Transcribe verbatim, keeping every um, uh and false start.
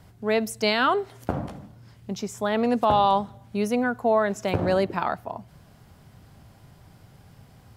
ribs down, and she's slamming the ball, using her core and staying really powerful.